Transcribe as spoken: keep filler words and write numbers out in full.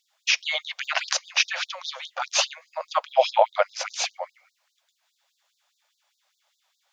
stehen die Bertelsmann-Stiftung sowie Patienten- und Verbraucherorganisationen.